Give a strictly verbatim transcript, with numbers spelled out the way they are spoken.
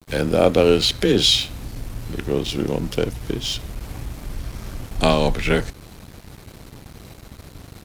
and the other is peace, because we want to have peace. Our object